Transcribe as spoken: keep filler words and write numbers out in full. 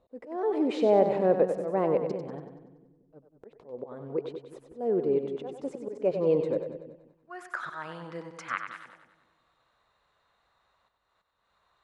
The girl who shared Herbert's meringue at dinner, a brittle one which exploded just as he was getting into it, was kind and tactful.